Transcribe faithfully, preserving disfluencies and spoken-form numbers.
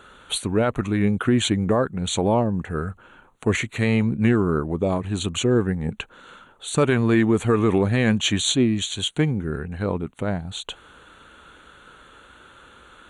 The rapidly increasing darkness alarmed her, for she came nearer without his observing it. Suddenly, with her little hand, she seized his finger and held it fast.